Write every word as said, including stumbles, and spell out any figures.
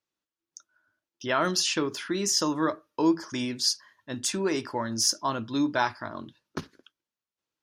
The arms show three silver oak leaves and two acorns on a blue background.